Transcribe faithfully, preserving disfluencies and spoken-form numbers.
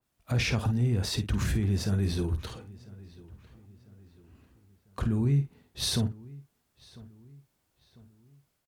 acharnés à s'étouffer les uns les autres. Chloé, son